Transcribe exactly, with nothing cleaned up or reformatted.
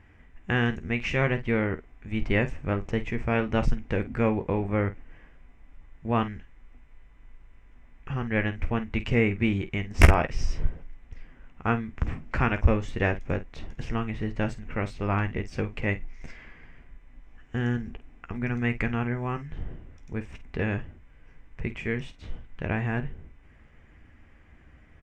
and make sure that your V T F, well, texture file, doesn't uh, go over one hundred twenty K B in size. I'm kinda close to that, but as long as it doesn't cross the line, it's okay. And I'm gonna make another one with the pictures that I had.